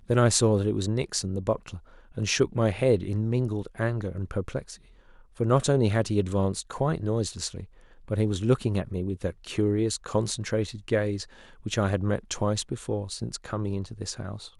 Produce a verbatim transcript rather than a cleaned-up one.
Then I saw that it was Nixon the butler, and shook my head in mingled anger and perplexity, for not only had he advanced quite noiselessly, but he was looking at me with that curious, concentrated gaze which I had met twice before since coming into this house.